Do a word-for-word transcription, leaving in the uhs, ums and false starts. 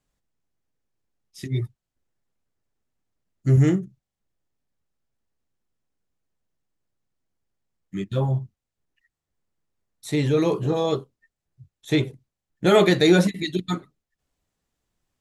Sí. Ujú. Mirá vos. Sí, yo lo, yo, sí. No, no, que te iba a decir que yo, tam-